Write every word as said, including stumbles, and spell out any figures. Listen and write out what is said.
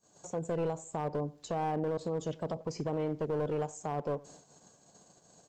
abbastanza rilassato, cioè me lo sono cercato appositamente quello rilassato.